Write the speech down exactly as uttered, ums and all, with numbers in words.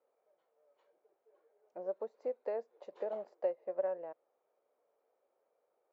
запусти тест четырнадцатое февраля